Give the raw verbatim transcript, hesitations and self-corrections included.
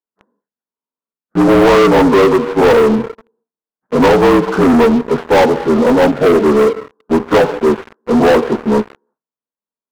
He will reign on David's throne, and over his kingdom, establishing and upholding it with justice and righteousness.